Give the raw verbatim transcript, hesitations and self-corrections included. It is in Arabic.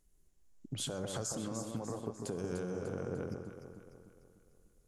مش عارف، حاسس ان انا في مرة كنت آه،